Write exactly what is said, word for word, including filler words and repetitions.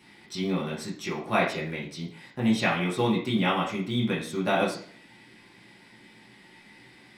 金额呢是九块钱美金。那你想，有时候你订亚马逊第一本书大概二十。